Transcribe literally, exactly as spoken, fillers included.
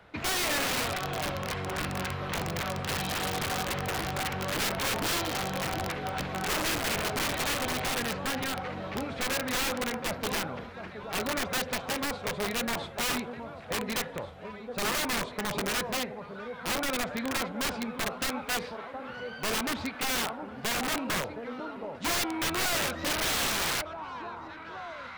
Algunos de estos temas los oiremos hoy en directo. Saludamos, como se merece, a una de las figuras más importantes de la música del mundo, Joan Manuel Serrat.